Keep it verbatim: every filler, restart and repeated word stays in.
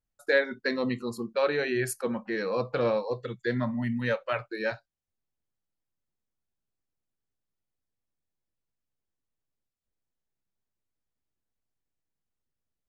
tengo mi consultorio y es como que otro, otro tema muy, muy aparte ya.